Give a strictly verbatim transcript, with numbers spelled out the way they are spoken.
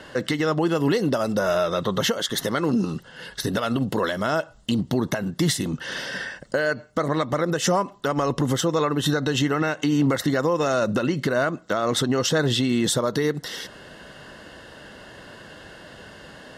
Què hi ha de bo i de dolent davant de, de tot això? És que estem en un, estem davant d'un problema importantíssim. Eh, parlem d'això amb el professor de la Universitat de Girona i investigador de, de l'ICRA, el senyor Sergi Sabater.